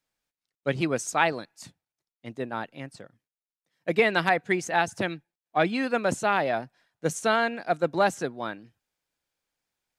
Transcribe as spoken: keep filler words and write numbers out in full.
But he was silent and did not answer. Again, the high priest asked him, "Are you the Messiah, the Son of the Blessed One?"